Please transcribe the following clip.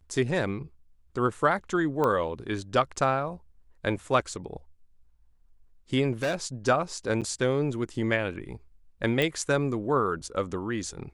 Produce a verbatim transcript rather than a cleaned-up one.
To him, the refractory world is ductile and flexible. He invests dust and stones with humanity and makes them the words of the reason.